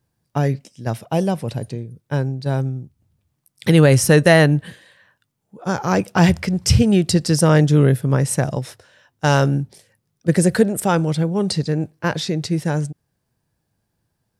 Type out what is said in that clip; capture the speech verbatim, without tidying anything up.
I love I love what I do. And um, anyway, so then I, I had continued to design jewellery for myself um, because I couldn't find what I wanted. And actually in two thousand